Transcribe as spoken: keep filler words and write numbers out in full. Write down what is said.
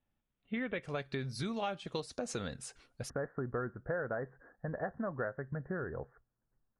Here they collected zoological specimens, especially birds of paradise, and ethnographic materials.